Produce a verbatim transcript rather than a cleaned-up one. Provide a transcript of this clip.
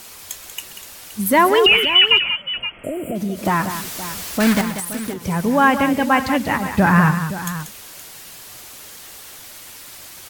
Zawiya ‘yan ɗariƙa wanda suke taruwa don gabatar da addu'a.